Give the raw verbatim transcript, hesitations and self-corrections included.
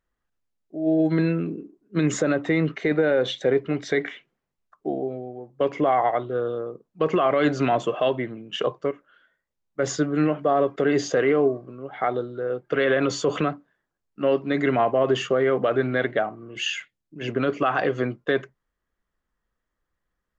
ومن من سنتين كده اشتريت موتوسيكل، وبطلع على بطلع رايدز مع صحابي مش أكتر. بس بنروح بقى على الطريق السريع، وبنروح على الطريق العين السخنة، نقعد نجري مع بعض شوية وبعدين نرجع. مش مش بنطلع ايفنتات